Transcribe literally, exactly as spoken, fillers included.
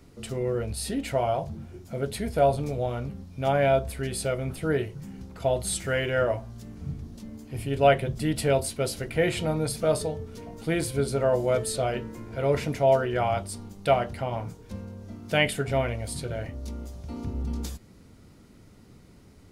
Tour and sea trial of a two thousand one NIAD three seventy-three called Straight Arrow. If you'd like a detailed specification on this vessel, please visit our website at ocean trawler yachts dot com. Thanks for joining us today.